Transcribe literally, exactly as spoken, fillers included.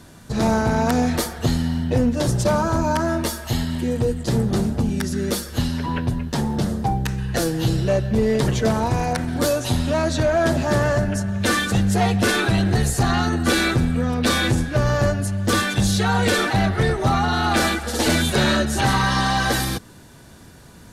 High in this time, give it to me easy, and let me try with pleasured hands to take you in the sun to promised lands, to show you everyone it's the time.